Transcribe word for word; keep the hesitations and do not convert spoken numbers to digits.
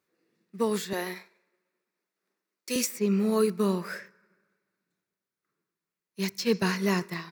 Bože, Ty si môj Boh. Ja Teba hľadám.